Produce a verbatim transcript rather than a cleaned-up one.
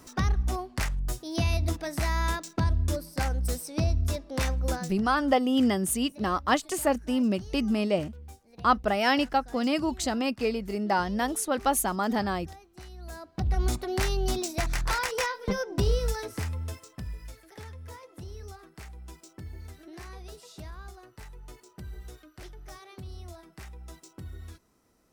В парку, я иду по зоопарку, солнце светит мне в глаза. ವಿಮಾನದಲ್ಲಿ ನನ್ ಸೀಟ್ನ ಅಷ್ಟು ಸರ್ತಿ ಮೆಟ್ಟಿದ್ಮೇಲೆ ಆ ಪ್ರಯಾಣಿಕ ಕೊನೆಗೂ ಕ್ಷಮೆ ಕೇಳಿದ್ರಿಂದ ನಂಗ್ ಸ್ವಲ್ಪ ಸಮಾಧಾನ ಆಯ್ತು.